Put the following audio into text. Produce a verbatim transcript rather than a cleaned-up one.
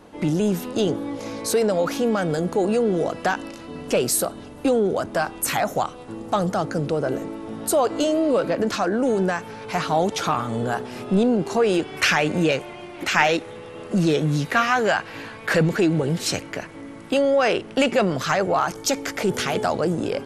believe in， 所以呢，我希望能够用我的技术，用我的才华幫到更多的人。做音樂嘅呢條路呢係好長嘅，你唔可以睇嘢睇嘢而家嘅可唔可以揾食嘅，因為呢個唔係話即刻可以睇到嘅嘢。